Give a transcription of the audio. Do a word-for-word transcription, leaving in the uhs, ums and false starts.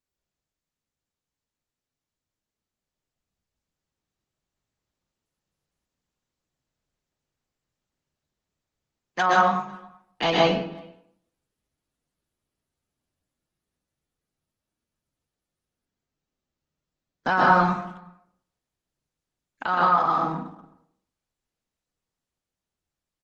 اه. ايوه. اه. اه. اه.